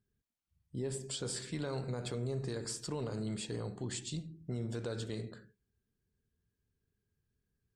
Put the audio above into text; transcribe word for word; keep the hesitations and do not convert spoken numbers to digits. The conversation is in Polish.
Jest przez chwilę naciągnięty jak struna, nim się ją puści, nim wyda dźwięk.